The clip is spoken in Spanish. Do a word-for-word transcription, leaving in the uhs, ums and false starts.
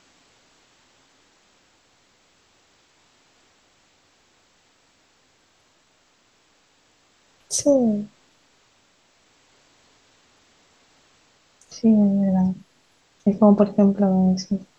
Sí, sí, es verdad. Es como, por ejemplo, eso.